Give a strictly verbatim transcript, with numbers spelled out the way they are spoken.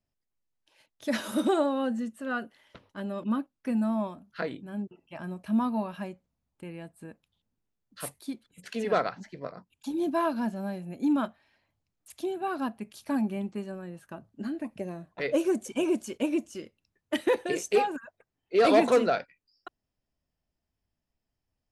今日実はあのマックのはい。なんだっけ、あの卵が入ってるやつ、は月月見バーガー、違う、月見バーガー。月見バーガーじゃないですね。今月見バーガーって期間限定じゃないですか。なんだっけな。あ、え、江口、江口、江口。知っえ、え、てます？いや、江口。わかんない。